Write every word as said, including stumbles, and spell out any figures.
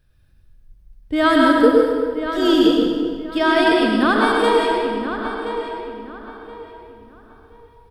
भयानक की क्या एह् इन्ना मैंह्गा ऐ?